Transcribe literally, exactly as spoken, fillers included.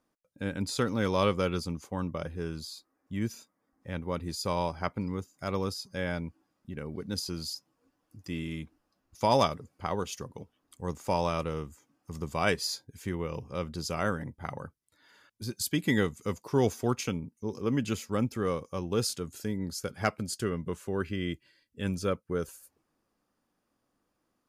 And, and certainly a lot of that is informed by his youth and what he saw happen with Attalus, and, you know, witnesses the fallout of power struggle, or the fallout of, of the vice, if you will, of desiring power. Speaking of, of cruel fortune, let me just run through a, a list of things that happens to him before he ends up with